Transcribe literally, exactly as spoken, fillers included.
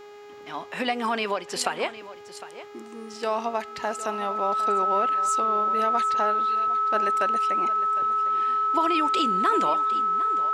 Ja, hur länge har ni varit i Sverige? Jag har varit här sedan jag var sju år, så vi har varit här väldigt, väldigt länge. Vad har ni gjort innan då?